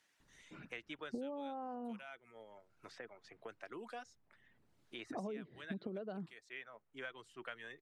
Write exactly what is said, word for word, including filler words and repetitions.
El tipo en su wow. época cobraba como, no sé, como cincuenta lucas y se hacía buena porque sí, no, iba con su camión,